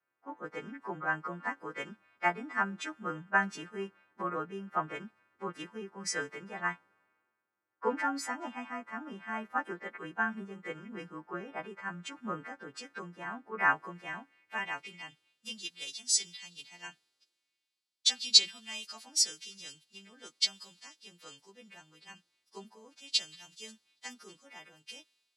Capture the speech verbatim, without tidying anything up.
Quốc hội tỉnh cùng đoàn công tác của tỉnh đã đến thăm chúc mừng Ban Chỉ huy Bộ đội Biên phòng tỉnh, Bộ Chỉ huy Quân sự tỉnh Gia Lai. Cũng trong sáng ngày hai mươi hai tháng mười hai, Phó Chủ tịch Ủy ban Nhân dân tỉnh Nguyễn Hữu Quế đã đi thăm chúc mừng các tổ chức tôn giáo của đạo Công giáo và đạo Tin lành nhân dịp lễ Giáng sinh hai nghìn không trăm hai mươi lăm. Trong chương trình hôm nay có phóng sự ghi nhận những nỗ lực trong công tác dân vận của binh đoàn mười lăm, củng cố thế trận lòng dân, tăng cường khối đại đoàn kết,